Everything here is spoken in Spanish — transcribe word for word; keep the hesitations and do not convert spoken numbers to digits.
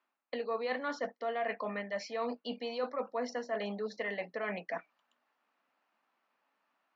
El gobierno aceptó la recomendación y pidió propuestas a la industria electrónica.